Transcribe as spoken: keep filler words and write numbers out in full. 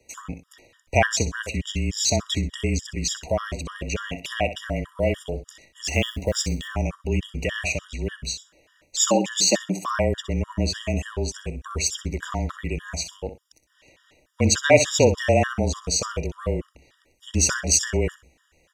Packs of refugees sent two days to be surprised by a giant cat-crank rifle, his hand pressing down on a bleeding gash on his ribs. Soldiers setting fire to enormous anthills that had burst through the concrete and asphalt. When Scratch saw dead animals on the side of the road, he decided to stay away.